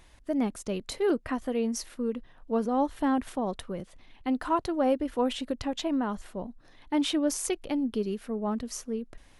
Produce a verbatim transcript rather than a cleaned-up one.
The next day, too, Catherine's food was all found fault with, and caught away before she could touch a mouthful, and she was sick and giddy for want of sleep.